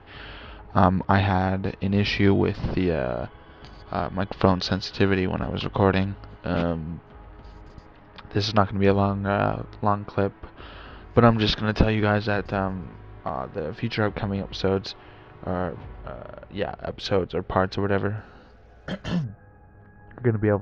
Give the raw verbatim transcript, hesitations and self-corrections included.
Um, I had an issue with the uh, uh, microphone sensitivity when I was recording. Um, this is not going to be a long, uh, long clip, but I'm just going to tell you guys that um, uh, the future upcoming episodes, are, uh, yeah, episodes or parts or whatever, are going to be able